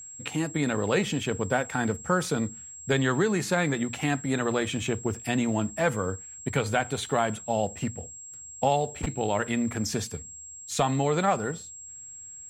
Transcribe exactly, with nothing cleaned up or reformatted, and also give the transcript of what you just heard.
can't be in a relationship with that kind of person, then you're really saying that you can't be in a relationship with anyone ever, because that describes all people. All people are inconsistent, some more than others.